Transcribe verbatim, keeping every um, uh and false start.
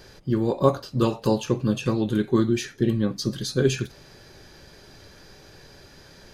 Его акт дал толчок началу далеко идущих перемен, сотрясающих